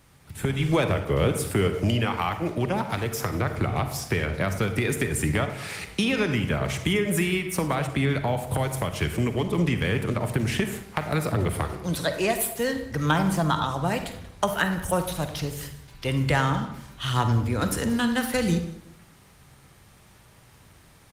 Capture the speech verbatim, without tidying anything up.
Für die Weather Girls, für Nina Hagen oder Alexander Klavs, der erste D S D S-Sieger. Ihre Lieder spielen sie zum Beispiel auf Kreuzfahrtschiffen rund um die Welt und auf dem Schiff hat alles angefangen. Unsere erste gemeinsame Arbeit auf einem Kreuzfahrtschiff, denn da haben wir uns ineinander verliebt.